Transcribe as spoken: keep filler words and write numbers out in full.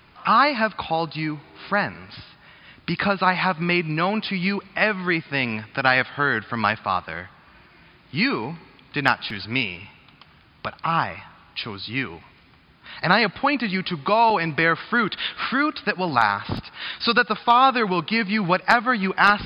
I have called you friends, because I have made known to you everything that I have heard from my Father. You did not choose me, but I chose you. And I appointed you to go and bear fruit, fruit that will last, so that the Father will give you whatever you ask